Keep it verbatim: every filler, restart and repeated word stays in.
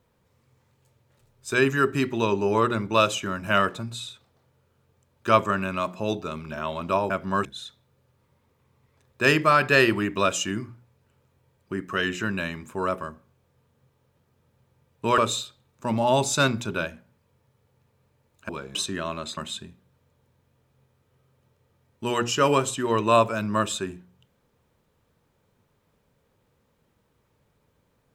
Save your people, O Lord, and bless your inheritance. Govern and uphold them now and always. Have mercy. Day by day we bless you. We praise your name forever. Lord, us from all sin today. Have mercy on us, mercy. Lord, show us your love and mercy.